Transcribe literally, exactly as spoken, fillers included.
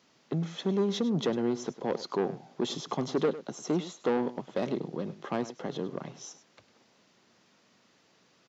Inflation generally supports gold, which is considered a safe store of value when price pressure rises.